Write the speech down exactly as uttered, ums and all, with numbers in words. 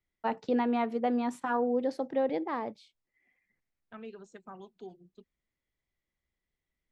aqui na minha vida, a minha saúde, eu sou prioridade. Amiga, você falou tudo.